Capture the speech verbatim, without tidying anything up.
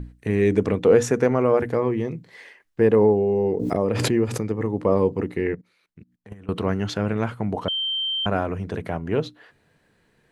Eh, de pronto ese tema lo he abarcado bien, pero ahora estoy bastante preocupado porque el otro año se abren las convocatorias para los intercambios